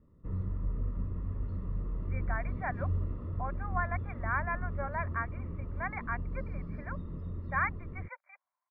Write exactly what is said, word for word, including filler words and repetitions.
যে গাড়ি চালক অটোওয়ালাকে লাল আলো জ্বলার আগে সিগন্যালে আটকে দিয়েছিল তার দিকে সে